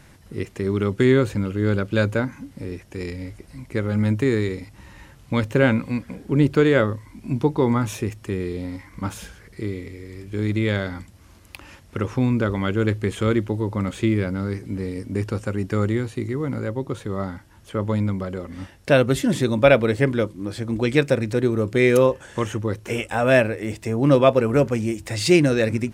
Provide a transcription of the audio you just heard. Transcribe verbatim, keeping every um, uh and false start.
este, europeos en el Río de la Plata, este, que realmente eh, muestran un, una historia un poco más, este, más eh, yo diría, profunda, con mayor espesor y poco conocida, ¿no? de, de, de estos territorios, y que bueno, de a poco se va se va poniendo en valor, ¿no? Claro, pero si uno se compara, por ejemplo, no sé, con cualquier territorio europeo, por supuesto. Eh, a ver, este, uno va por Europa y está lleno de arquitectura.